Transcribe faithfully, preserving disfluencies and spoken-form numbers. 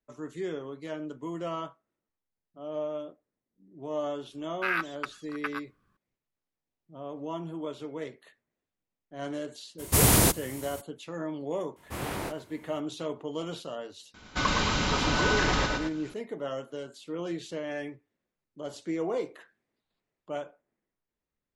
review. Again, the Buddha uh, was known as the uh, one who was awake. And it's, it's interesting that the term woke has become so politicized. I mean, you think about it, that's really saying, let's be awake. But